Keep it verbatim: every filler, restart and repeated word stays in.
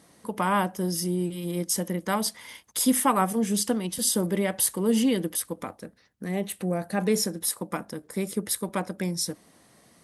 psicopatas e etc e tal, que falavam justamente sobre a psicologia do psicopata, né? Tipo, a cabeça do psicopata, o que que o psicopata pensa.